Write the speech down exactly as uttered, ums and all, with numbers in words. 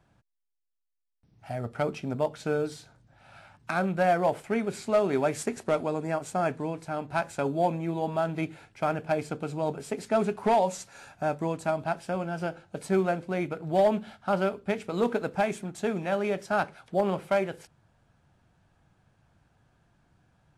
Hare approaching the boxers. And they're off. Three was slowly away. Six broke well on the outside. Broadtown Paxo. One, Newlaw Mandy trying to pace up as well. But six goes across uh, Broadtown Paxo and has a, a two-length lead. But one has a pitch. But look at the pace from two. Nelly Attack. One, I'm afraid, a th